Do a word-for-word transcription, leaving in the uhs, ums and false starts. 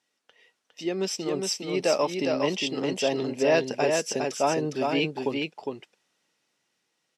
Wir müssen Wir uns müssen wieder uns auf den Menschen und seinen Wert als zentralen Beweggrund